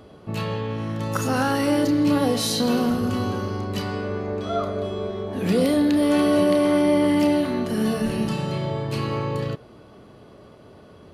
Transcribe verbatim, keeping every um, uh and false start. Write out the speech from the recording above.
Quiet my soul. Remember